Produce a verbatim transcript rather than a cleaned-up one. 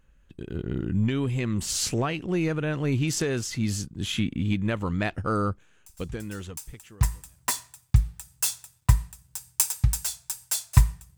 uh, knew him slightly, evidently. He says he's she he'd never met her, but then there's a picture of him.